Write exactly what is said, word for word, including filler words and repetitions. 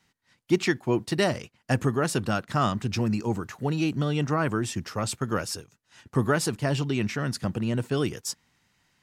Get your quote today at Progressive dot com to join the over twenty-eight million drivers who trust Progressive. Progressive Casualty Insurance Company and Affiliates.